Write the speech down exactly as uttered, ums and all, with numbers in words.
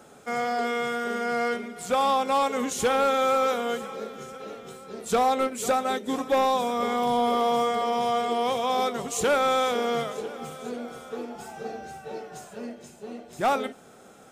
Canan Hüseyin, canım sana kurban Hüseyin. Gel